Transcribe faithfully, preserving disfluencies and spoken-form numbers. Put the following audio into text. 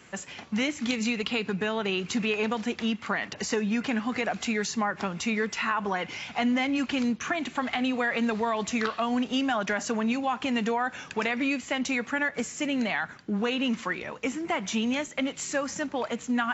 This gives you the capability to be able to e-print, so you can hook it up to your smartphone, to your tablet, and then you can print from anywhere in the world to your own email address. So when you walk in the door, whatever you've sent to your printer is sitting there waiting for you. Isn't that genius? And it's so simple. It's not